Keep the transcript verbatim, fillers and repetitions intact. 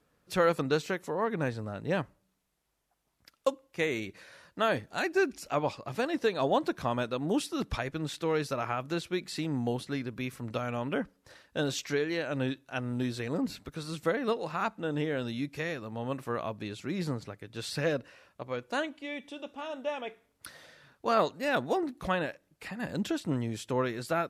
Turriff District for organising that, yeah. Okay. Now, I did, if anything, I want to comment that most of the piping stories that I have this week seem mostly to be from down under, in Australia and, and New Zealand, because there's very little happening here in the U K at the moment for obvious reasons, like I just said, about thank you to the pandemic. Well, yeah, one kind of kind of interesting news story is that